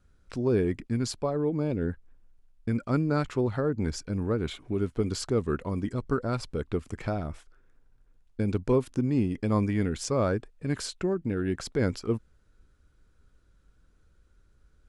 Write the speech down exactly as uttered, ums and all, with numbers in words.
leg in a spiral manner. An unnatural hardness and reddish would have been discovered on the upper aspect of the calf, and above the knee and on the inner side, an extraordinary expanse of